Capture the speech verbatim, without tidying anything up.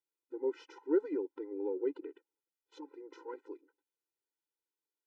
The most trivial thing will awaken it, something trifling.